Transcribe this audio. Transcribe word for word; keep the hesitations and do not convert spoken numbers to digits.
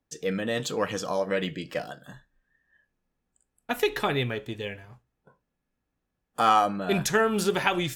imminent or has already begun. I think Kanye might be there now. Um, in terms of how he